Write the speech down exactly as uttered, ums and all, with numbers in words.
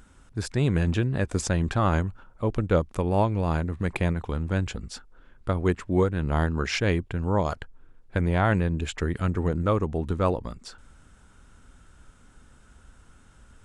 The steam engine, at the same time, opened up the long line of mechanical inventions, by which wood and iron were shaped and wrought, and the iron industry underwent notable developments.